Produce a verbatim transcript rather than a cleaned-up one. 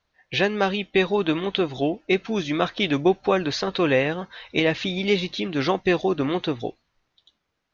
Jeanne-Marie Perrot de Montevraud, épouse du marquis de Beaupoil de Saint-Aulaire, est la fille illégitime de Jean Perrot de Montevraud.